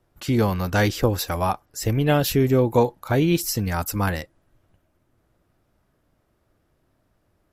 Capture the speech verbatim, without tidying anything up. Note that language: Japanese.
企業の代表者はセミナー終了後会議室に集まれ